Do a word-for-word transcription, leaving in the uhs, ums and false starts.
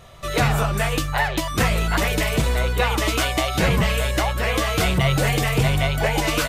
Hands up, Nate. Hey, Nate, Nate, Nate, Nate, Nate, Nate, Nate, Nate, Nate, Nate, Nate, Nate, Nate, Nate, Nate, Nate, Nate, Nate,